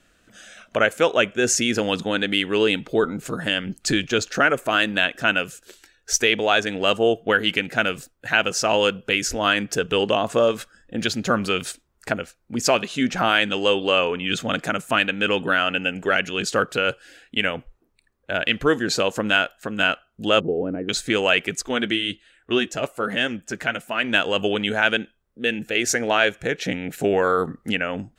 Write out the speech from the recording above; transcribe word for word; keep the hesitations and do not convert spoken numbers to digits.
But I felt like this season was going to be really important for him to just try to find that kind of stabilizing level where he can kind of have a solid baseline to build off of. And just in terms of kind of, we saw the huge high and the low low, and you just want to kind of find a middle ground and then gradually start to, you know, uh, improve yourself from that, from that level. And I just feel like it's going to be really tough for him to kind of find that level when you haven't been facing live pitching for, you know,